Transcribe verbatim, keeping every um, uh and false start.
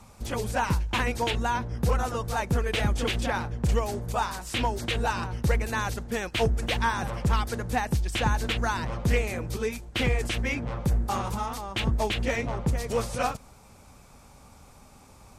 Chose I, I ain't gon' lie. What I look like, turn it down, choke chai. Drove by, smoked a lie. Recognize a pimp, open your eyes. Hop in the passenger side of the ride. Damn, bleak, can't speak. Uh-huh, uh-huh. Okay, okay, what's up?